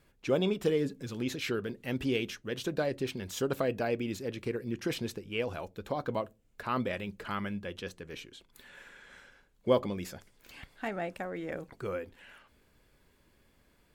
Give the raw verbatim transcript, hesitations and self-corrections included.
Joining me today is, is Elisa Sherbin, M P H, registered dietitian and certified diabetes educator and nutritionist at Yale Health, to talk about combating common digestive issues. Welcome, Elisa. Hi, Mike. How are you? Good.